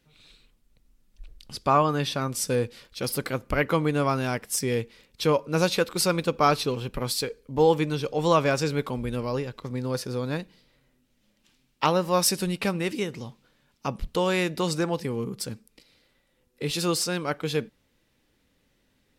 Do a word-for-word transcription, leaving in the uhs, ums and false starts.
spálené šance, častokrát prekombinované akcie, čo na začiatku sa mi to páčilo, že proste bolo vidno, že oveľa viacej sme kombinovali ako v minulej sezóne, ale vlastne to nikam neviedlo a to je dosť demotivujúce. Ešte sa dostanem akože